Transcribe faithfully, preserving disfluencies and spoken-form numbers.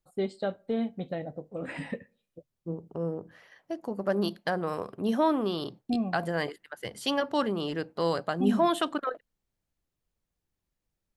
成しちゃってみたいなところで。うんうん、結構やっぱにあの日本に、うん、あじゃないすみませんシンガポールにいるとやっぱ日本食の